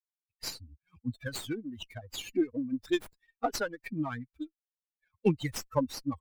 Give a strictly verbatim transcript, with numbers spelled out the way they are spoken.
und Persönlichkeitsstörungen trifft als eine Kneipe? Und jetzt kommst noch